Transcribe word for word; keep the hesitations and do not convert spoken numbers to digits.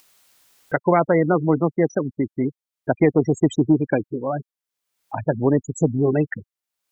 taková ta jedna z možností, jak se ucvičit, tak je to, že si všichni říkají, ty vole, a tak on je přece dealmaker.